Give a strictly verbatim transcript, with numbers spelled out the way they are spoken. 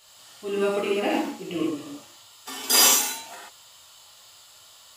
ഉലുവപ്പൊടി കൂടെ ഇട്ട് കൊടുക്കുക.